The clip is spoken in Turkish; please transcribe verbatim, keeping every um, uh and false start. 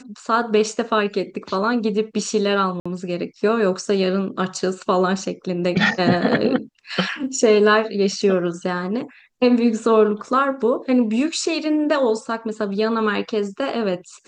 saat beşte fark ettik falan, gidip bir şeyler almamız gerekiyor. Yoksa yarın açız falan şeklinde e, şeyler yaşıyoruz yani. En büyük zorluklar bu. Hani büyük şehrinde olsak mesela Viyana merkezde, evet,